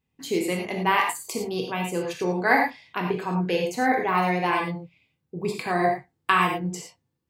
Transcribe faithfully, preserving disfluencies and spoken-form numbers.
choosing, and that's to make myself stronger and become better rather than weaker and